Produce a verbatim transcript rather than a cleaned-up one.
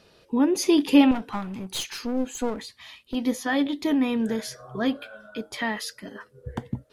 Once he came upon its true source, he decided to name this lake Itasca.